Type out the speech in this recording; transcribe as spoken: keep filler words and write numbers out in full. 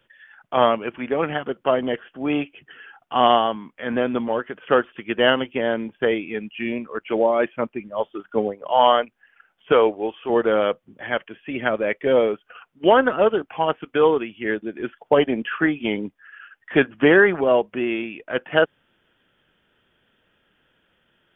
Um, if we don't have it by next week, um, and then the market starts to go down again, say in June or July, something else is going on. So we'll sort of have to see how that goes. One other possibility here that is quite intriguing could very well be a test